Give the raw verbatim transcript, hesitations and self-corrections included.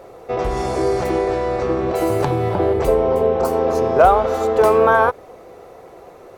She lost her mind.